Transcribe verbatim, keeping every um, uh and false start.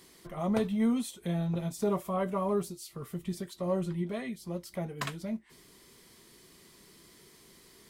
Ahmed used, and instead of five dollars, it's for fifty-six dollars on eBay, so that's kind of amusing.